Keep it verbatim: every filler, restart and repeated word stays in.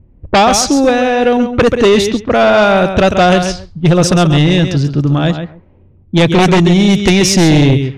Passo era um pretexto para tratar de relacionamentos e tudo mais. E a Cleideni tem esse,